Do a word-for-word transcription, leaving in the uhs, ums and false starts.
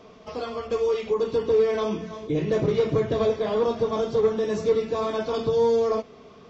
പത്രം കൊണ്ടുപോയി കൊടുത്തിട്ട് വേണം എന്റെ പ്രിയപ്പെട്ടവൾക്ക് ഔറത്ത് മറച്ചുകൊണ്ട് നിസ്കരിക്കാൻ. അത്രത്തോളം